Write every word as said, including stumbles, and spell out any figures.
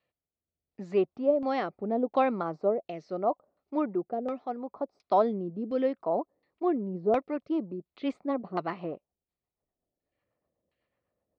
যেতিয়াই মই আপোনালোকৰ মাজৰ এজনক মোৰ দোকানৰ সন্মুখত ষ্টল নিদিবলৈ কওঁ, মোৰ নিজৰ প্ৰতিয়েই বিতৃষ্ণাৰ ভাৱ আহে।